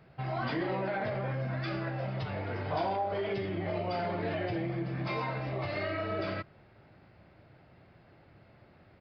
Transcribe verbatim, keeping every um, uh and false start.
You don't have to call me while